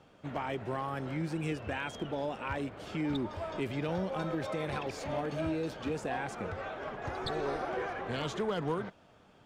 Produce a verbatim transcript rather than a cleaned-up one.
By Bron, using his basketball I Q. If you don't understand how smart he is, just ask him. Pass to Edward.